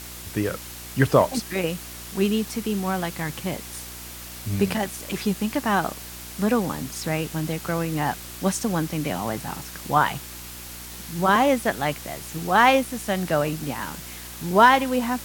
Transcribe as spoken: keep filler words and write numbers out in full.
The uh, your thoughts? I agree. We need to be more like our kids. Mm. Because if you think about little ones, right, when they're growing up, what's the one thing they always ask? Why? Why is it like this? Why is the sun going down? Why do we have